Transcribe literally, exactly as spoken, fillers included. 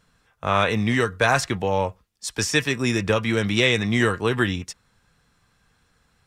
uh, in New York basketball, specifically the W N B A and the New York Liberty,